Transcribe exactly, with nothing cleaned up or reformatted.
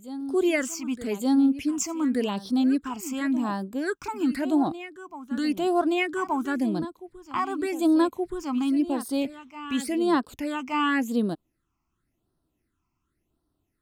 कुरियार सिबिथाइजों फिन सोमोन्दो लाखिनायनि फारसे आंहा गोख्रों हेंथा दङ। दैथायहरनाया गोबाव जादोंमोन आरो बे जेंनाखौ फोजोबनायनि फारसे बिसोरनि आखुथाया गाज्रिमोन।